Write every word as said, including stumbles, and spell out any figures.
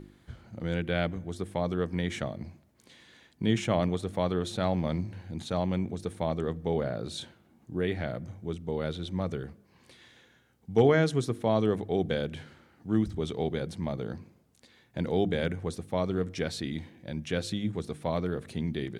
Aminadab was the father of Nahshon. Nahshon was the father of Salmon, and Salmon was the father of Boaz. Rahab was Boaz's mother. Boaz was the father of Obed. Ruth was Obed's mother. And Obed was the father of Jesse, and Jesse was the father of King David.